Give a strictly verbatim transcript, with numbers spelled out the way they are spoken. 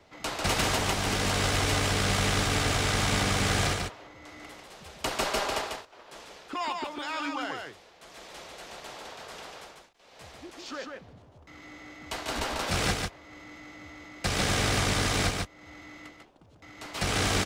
Car from the alleyway. Trip.